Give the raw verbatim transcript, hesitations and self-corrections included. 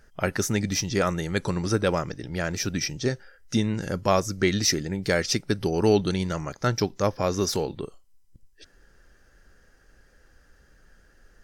Arkasındaki düşünceyi anlayın ve konumuza devam edelim. Yani şu düşünce, din bazı belli şeylerin gerçek ve doğru olduğunu inanmaktan çok daha fazlası olduğu.